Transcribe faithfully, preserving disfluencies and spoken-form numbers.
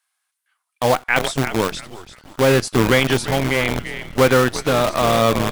our absolute worst. Whether it's the Rangers home game, whether it's the um,